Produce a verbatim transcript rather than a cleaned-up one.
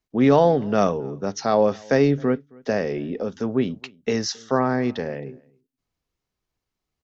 We all know that our favorite day of the week is Friday.